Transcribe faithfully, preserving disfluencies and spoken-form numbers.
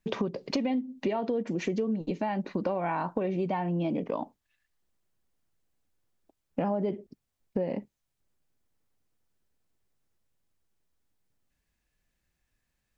土豆这边比较多主食就米饭、土豆啊，或者是意大利面这种，然后就对。